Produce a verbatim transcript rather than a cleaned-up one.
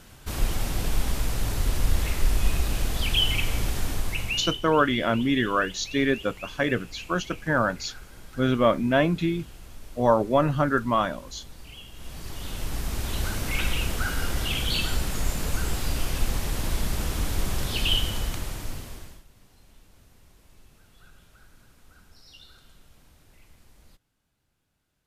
Authority on meteorites stated that the height of its first appearance was about ninety or one hundred miles.